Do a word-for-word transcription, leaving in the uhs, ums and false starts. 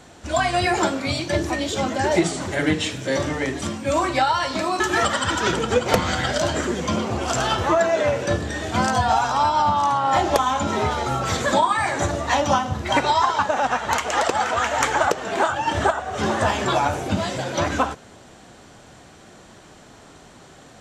No, I know you're hungry. You can finish all that. It is a rich favorite. No, yeah, you. uh, I want more. I want. Oh. I want.